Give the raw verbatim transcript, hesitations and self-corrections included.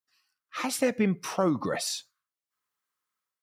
Has there been progress?